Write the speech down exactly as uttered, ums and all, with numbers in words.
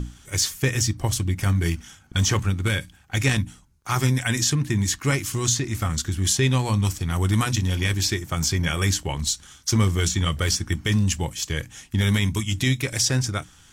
as fit as he possibly can be and chomping at the bit. Again, having, and it's something, it's great for us City fans because we've seen All or Nothing. I would imagine nearly every City fan's seen it at least once. Some of us, you know, basically binge watched it. You know what I mean? But you do get a sense of that